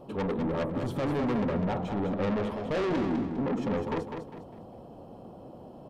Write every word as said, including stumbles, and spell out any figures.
to one that you have, which is finding a woman that naturally and almost wholly emotional, of course.